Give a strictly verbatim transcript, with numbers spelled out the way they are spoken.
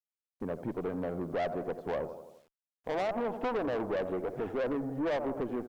you know, people didn't know who Brad Jacobs was. Well, a lot of people still don't know who Brad Jacobs is. I mean, you all, because you're